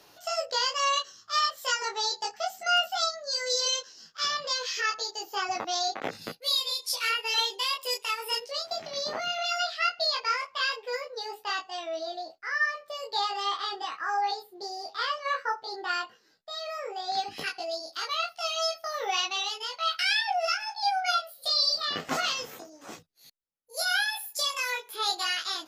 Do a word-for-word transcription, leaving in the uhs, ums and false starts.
together and celebrate the Christmas and New Year, and they're happy to celebrate with each other the two thousand twenty-three. We're really happy about that good news that they're really on together and they'll always be, and we're hoping that they will live happily ever after forever and ever. I love you, Wednesday and Thursday. Yes, Jenna Ortega and